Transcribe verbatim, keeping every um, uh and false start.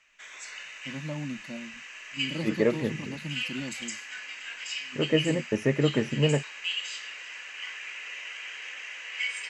pero es la única. El Y resto creo todos que son personajes misteriosos. creo que ese N P C creo que sí me la